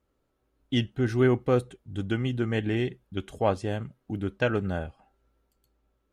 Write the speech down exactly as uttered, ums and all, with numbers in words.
Il peut jouer au poste de demi de mêlée, de troisième ou de talonneur.